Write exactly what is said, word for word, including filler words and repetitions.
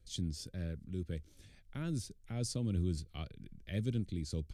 questions, uh, Lupe. As as someone who is uh, evidently so